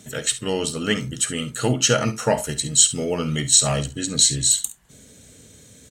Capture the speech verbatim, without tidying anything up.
It explores the link between culture and profit in small and mid-sized businesses.